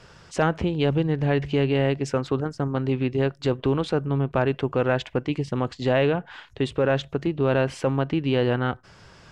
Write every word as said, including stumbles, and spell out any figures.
साथ ही यह भी निर्धारित किया गया है कि संशोधन संबंधी विधेयक जब दोनों सदनों में पारित होकर राष्ट्रपति के समक्ष जाएगा तो इस पर राष्ट्रपति द्वारा सम्मति दिया जाना